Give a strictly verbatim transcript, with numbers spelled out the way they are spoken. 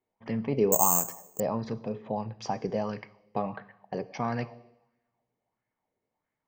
In video art, they also performed psychedelic, punk, electronic,